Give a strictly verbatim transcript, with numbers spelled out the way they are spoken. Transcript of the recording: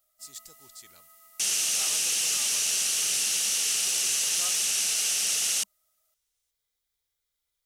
চেষ্টা করছিলাম।